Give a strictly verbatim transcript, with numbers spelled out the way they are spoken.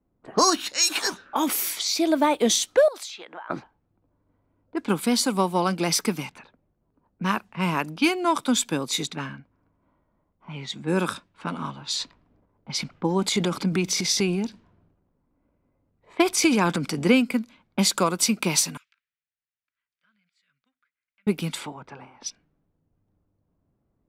Oh, zeker. Of zullen wij een spulsje doen? De professor wil wel een glasje water. Maar hij had geen nog een spultjes dwaan. Hij is wurg van alles. En zijn pootje docht een beetje zeer. Vetsy houdt hem te drinken en scorret zijn kessen op. Dan neemt ze een boek en begint voor te lezen.